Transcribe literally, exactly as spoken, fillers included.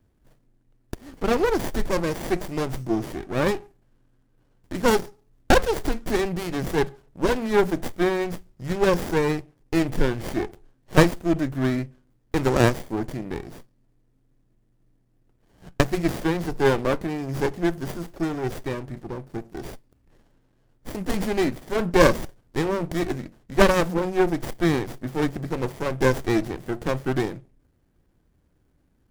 But I want to stick on that six months bullshit, right? Because I just took to Indeed and said, one year of experience, U S A, internship, high school degree in the last fourteen days. I think it's strange that they're a marketing executive. This is clearly a scam. People don't click this. Some things you need. Front desk. They won't be, you got to have one year of experience before you can become a front desk agent. They're Comfort Inn.